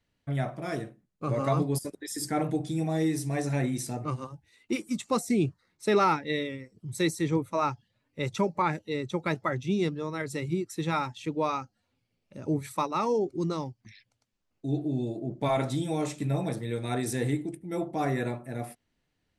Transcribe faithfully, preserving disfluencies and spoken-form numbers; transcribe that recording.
minha praia, eu acabo Aham, gostando desses caras um pouquinho mais, mais raiz, sabe? aham. E, e, tipo assim, sei lá, é, não sei se você já ouviu falar, é, Tião, Pa- é, Tião Caio de Pardinha, Leonardo Zé Rico, você já chegou a é, ouvir falar ou, ou não? O, o, o Pardinho, eu acho que não, mas Milionário e Zé Rico, tipo, meu pai era, era fã,